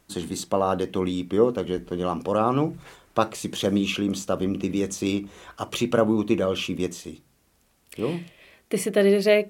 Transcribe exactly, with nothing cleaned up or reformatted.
Jsi vyspalá, jde to líp, jo? Takže to dělám po ránu, pak si přemýšlím, stavím ty věci a připravuju ty další věci. Jo? Ty si tady řekl